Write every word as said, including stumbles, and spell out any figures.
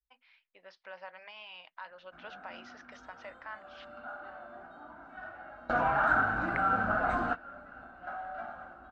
y desplazarme a los otros países que están cercanos.